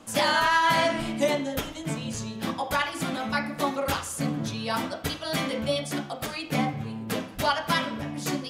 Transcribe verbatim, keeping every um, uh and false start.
Time and the living's easy. All bodies on the microphone for us and G. All the people in the dance agree that we qualify to represent the